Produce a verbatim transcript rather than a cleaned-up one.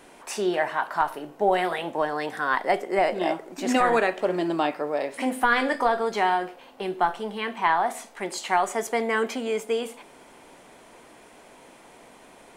tea or hot coffee, boiling, boiling hot. That, that, yeah. just Nor would I put them in the microwave. Can find the Gluggle Jug in Buckingham Palace. Prince Charles has been known to use these.